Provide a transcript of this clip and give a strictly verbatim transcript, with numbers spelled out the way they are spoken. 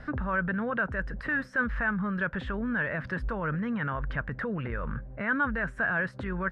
Trump har benådat ettusen femhundra personer efter stormningen av Kapitolium. En av dessa är Stuart